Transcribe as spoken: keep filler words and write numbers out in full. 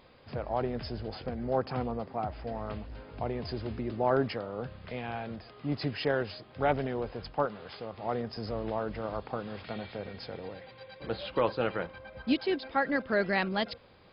That audiences will spend more time on the platform, audiences will be larger, and YouTube shares revenue with its partners. So if audiences are larger, our partners benefit, and so do we. Mister Squirrel, Senator Friend. YouTube's partner program lets